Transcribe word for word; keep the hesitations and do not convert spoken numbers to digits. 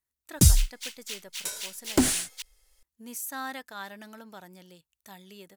എത്ര കഷ്ടപ്പെട്ട് ചെയ്ത പ്രപ്പോസലായിരുന്നു. നിസ്സാര കാരണങ്ങളും പറഞ്ഞല്ലേ തള്ളിയത്.